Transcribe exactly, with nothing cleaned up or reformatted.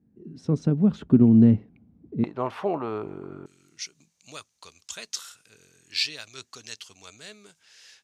sans savoir ce que l'on est. Et dans le fond, le... Je, moi, comme prêtre, euh, j'ai à me connaître moi-même